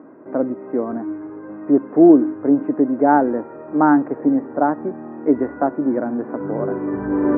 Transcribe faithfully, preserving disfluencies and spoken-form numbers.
tradizione. Pierpool, principe di Galles, ma anche Finestrati e gestati di grande sapore.